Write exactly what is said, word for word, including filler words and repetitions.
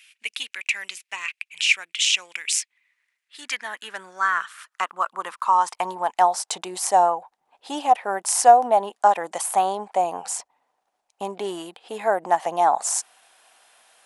The keeper turned his back and shrugged his shoulders. He did not even laugh at what would have caused anyone else to do so. He had heard so many utter the same things. Indeed, he heard nothing else.